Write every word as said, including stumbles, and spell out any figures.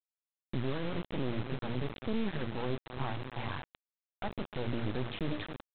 You're listening to the Missing Her Voice podcast, episode number two twenty.